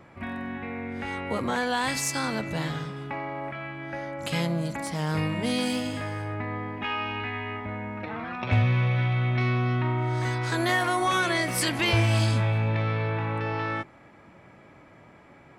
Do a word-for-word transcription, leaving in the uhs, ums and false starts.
what my life's all about. Can you tell me? I never wanted to be